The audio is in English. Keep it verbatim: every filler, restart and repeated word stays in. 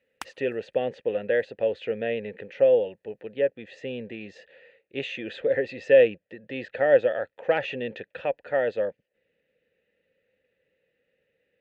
still responsible and they're supposed to remain in control. But but yet we've seen these issues where, as you say, th these cars are, are crashing into cop cars or